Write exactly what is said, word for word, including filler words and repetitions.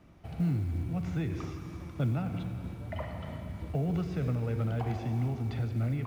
Hmm, what's this? A note. All the seven eleven A B C Northern Tasmania